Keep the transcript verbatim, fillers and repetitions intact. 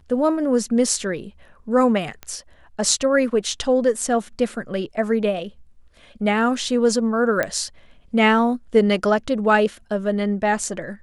The Woman was mystery, romance, a story which told itself differently every day. Now she was a murderess, now the neglected wife of an ambassador.